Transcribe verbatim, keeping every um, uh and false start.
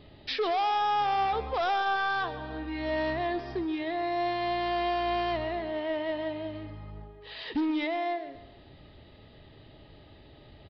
说话别思念，念。